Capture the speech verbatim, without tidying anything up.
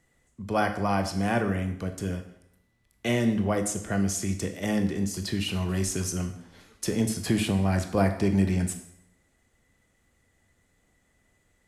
Black lives mattering, but to end white supremacy, to end institutional racism, to institutionalize Black dignity and